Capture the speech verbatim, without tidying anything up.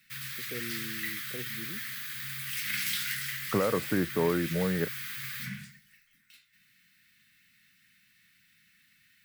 ¿Es el tres G B? Claro, sí, soy muy